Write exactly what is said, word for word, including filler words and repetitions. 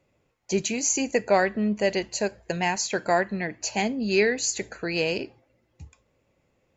Did you see the garden that it took the master gardener ten years to create?